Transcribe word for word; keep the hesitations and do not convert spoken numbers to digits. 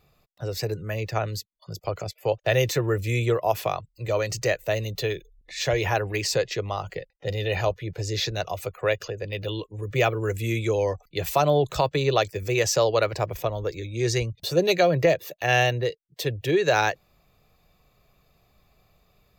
as I've said it many times on this podcast before, they need to review your offer and go into depth. They need to show you how to research your market. They need to help you position that offer correctly. They need to be able to review your, your funnel copy, like the V S L, whatever type of funnel that you're using. So then they go in depth. And to do that,